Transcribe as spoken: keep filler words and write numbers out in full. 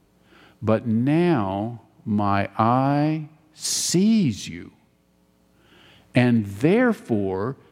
But now my eye sees you, and therefore